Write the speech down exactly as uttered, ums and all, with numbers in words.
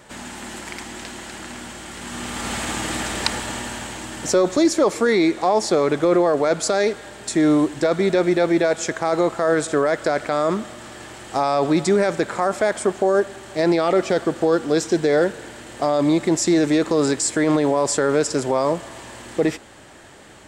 So please feel free also to go to our website to w w w dot chicago cars direct dot com. Uh, we do have the Carfax report and the AutoCheck report listed there. Um, you can see the vehicle is extremely well serviced as well. But if